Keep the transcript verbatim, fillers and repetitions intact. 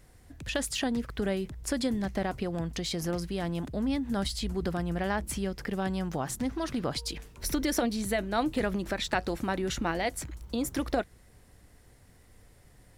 Przestrzeni, w której codzienna terapia łączy się z rozwijaniem umiejętności, budowaniem relacji i odkrywaniem własnych możliwości. W studiu są dziś ze mną kierownik warsztatów Mariusz Malec, instruktor